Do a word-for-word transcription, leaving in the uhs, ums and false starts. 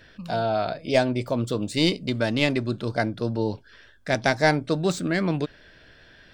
hmm. uh, yang dikonsumsi dibanding yang dibutuhkan tubuh. Katakan tubuh sebenarnya membutuhkan